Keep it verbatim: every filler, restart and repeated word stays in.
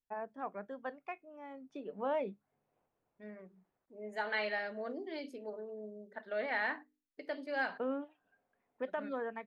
À, hoặc là tư vấn cách ờ, chị với. Ừ. Dạo này là muốn chị mụn thật lối hả? Quyết tâm chưa? Ừ, quyết tâm Ừ. rồi, giờ này